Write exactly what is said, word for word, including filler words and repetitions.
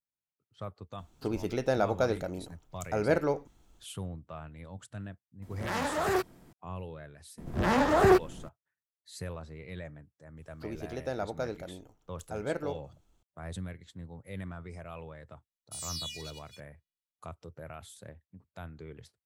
tota, tu bicicleta en la boca del camino. Al verlo suuntaan, niin onko tänne niinku alueelle sitten sellaisia elementtejä, mitä meillä ei toistaiseksi ole? Tai esimerkiksi niinku enemmän viheralueita tai rantabulevardeja, kattoterasseja, niinku tämän tyylistä.